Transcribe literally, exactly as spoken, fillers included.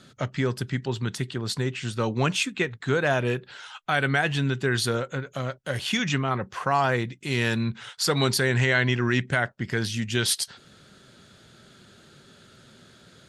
appeal to people's meticulous natures, though. Once you get good at it, I'd imagine that there's a, a, a huge amount of pride in someone saying, hey, I need a repack because you just